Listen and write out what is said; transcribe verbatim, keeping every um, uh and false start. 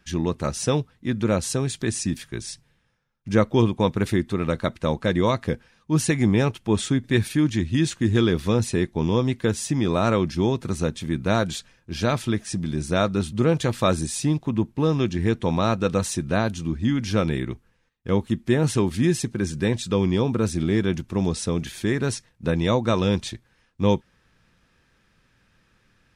de lotação e duração específicas. De acordo com a Prefeitura da capital carioca, o segmento possui perfil de risco e relevância econômica similar ao de outras atividades já flexibilizadas durante a fase cinco do Plano de Retomada da cidade do Rio de Janeiro. É o que pensa o vice-presidente da União Brasileira de Promoção de Feiras, Daniel Galante. Na